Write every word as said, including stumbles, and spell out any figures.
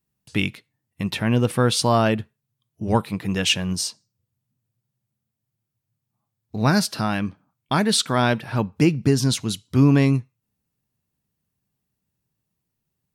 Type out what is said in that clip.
speak, and turn to the first slide, working conditions. Last time, I described how big business was booming,